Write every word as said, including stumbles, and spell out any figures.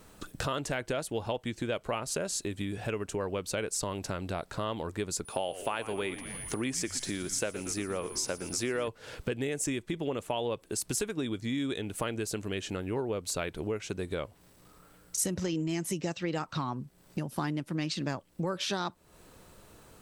contact us. We'll help you through that process. If you head over to our website at songtime dot com or give us a call, five oh eight, three six two, seven oh seven oh. But Nancy, if people want to follow up specifically with you and to find this information on your website, where should they go? Simply nancy guthrie dot com. You'll find information about workshop,